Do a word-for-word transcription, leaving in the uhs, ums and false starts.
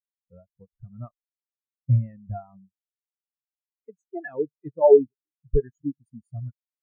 So that's what's coming up. And um, it's, you know, it's, it's always bittersweet to see summer